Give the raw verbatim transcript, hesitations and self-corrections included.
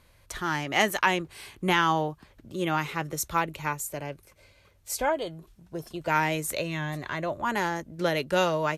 time. As I'm now, you know, I have this podcast that I've started with you guys, and I don't want to let it go. I